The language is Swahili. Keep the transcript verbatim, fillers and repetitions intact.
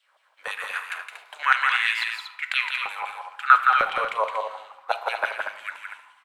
mbele yake. Tumwamini Yesu, tutaokolewa. Tunapata watoto na kwenda mbinguni.